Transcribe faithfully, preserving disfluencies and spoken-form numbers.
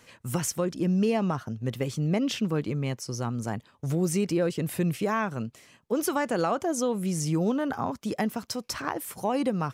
Was wollt ihr mehr machen? Mit welchen Menschen wollt ihr mehr zusammen sein? Wo seht ihr euch in fünf Jahren? Und so weiter. Lauter so Visionen auch, die einfach total Freude machen.